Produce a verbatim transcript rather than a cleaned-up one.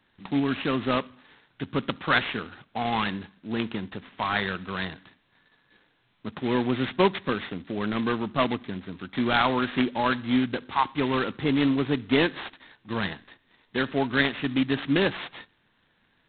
Pooler shows up to put the pressure on Lincoln to fire Grant. McClure was a spokesperson for a number of Republicans, and for two hours he argued that popular opinion was against Grant. Therefore, Grant should be dismissed.